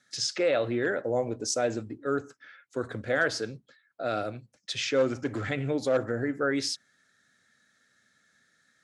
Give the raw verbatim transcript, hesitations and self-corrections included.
to scale here, along with the size of the Earth for comparison, um, to show that the granules are very, very small.